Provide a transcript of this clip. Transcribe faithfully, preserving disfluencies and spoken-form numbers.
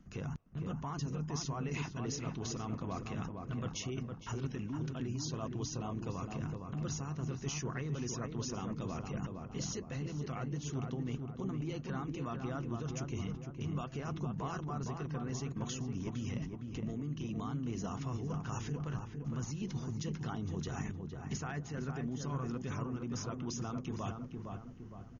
क्या। नंबर पांच हजरत सालेह अलैहिस्सलाम का वाकया। नंबर छह हजरत लूत अलैहिस्सलाम का वाकया। नंबर सात हजरत शुआइब अलैहिस्सलाम का वाकया। इससे पहले मुतअद्दिद सूरतों में उन अंबिया किराम के वाकयात गुजर चुके हैं। इन वाकयात को बार बार जिक्र करने से एक मकसूद ये भी है कि मोमिन के ईमान में इजाफा हो और काफिर पर मजीद हुज्जत कायम हो जाए। इस आयत से हजरत मूसा और हजरत हारून अलैहिस्सलाम के बाद